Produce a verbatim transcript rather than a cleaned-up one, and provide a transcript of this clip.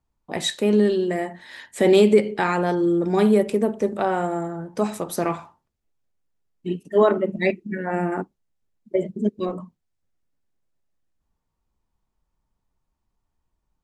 واشكال الفنادق على المية كده بتبقى تحفة بصراحة. الصور بتاعتها لذيذة خالص.